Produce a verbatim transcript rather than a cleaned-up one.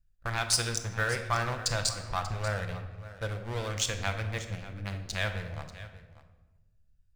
Perhaps it is the very final test of popularity that a ruler should have a nickname known to everyone.